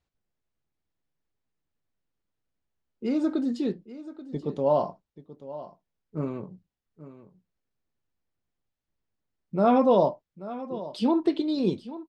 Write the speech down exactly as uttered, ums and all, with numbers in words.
永続でじゅうってことは、ってことは、うん、うん。なるほど、なるほど。基本的に、基本